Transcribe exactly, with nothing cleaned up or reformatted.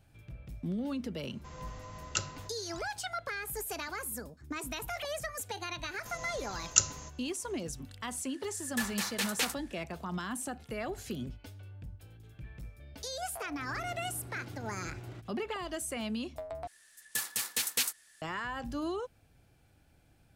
Muito bem. E o último passo será o azul, mas desta vez vamos pegar a garrafa maior. Isso mesmo. Assim precisamos encher nossa panqueca com a massa até o fim. E está na hora da espátula. Obrigada, Sammy. Cuidado.